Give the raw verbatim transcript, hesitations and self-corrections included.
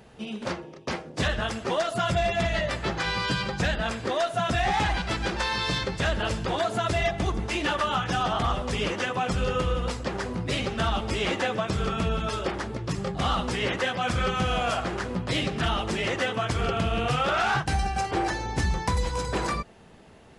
జనం కోసమే జనం కోసమే జనం కోసమే పుట్టినవాడా పేదవడు నిన్న పేదవడు ఆ పేదవడు నిన్న పేదవడు